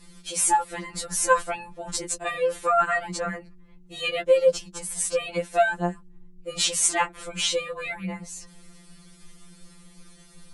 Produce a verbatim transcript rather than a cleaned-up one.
She suffered until suffering brought its very far anodyne, the inability to sustain it further. Then she snapped from sheer weariness.